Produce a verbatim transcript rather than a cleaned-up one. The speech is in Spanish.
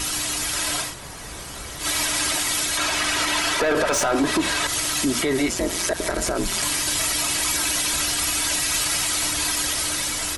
Ser Tarzán. ¿Y qué dice ser Tarzán?